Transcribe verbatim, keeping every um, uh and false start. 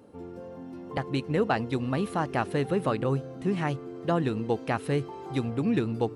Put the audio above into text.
Đặc biệt nếu bạn dùng máy pha cà phê với vòi đôi. Thứ hai, đo lượng bột cà phê, dùng đúng lượng bột